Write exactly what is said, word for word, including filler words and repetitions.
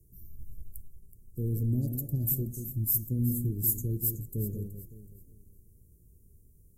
There is a marked passage from Spring through the Straits of Dover.